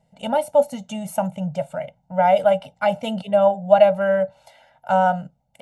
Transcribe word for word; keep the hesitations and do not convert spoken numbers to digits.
am I supposed to do something different, right? Like, I think, you know, whatever, um,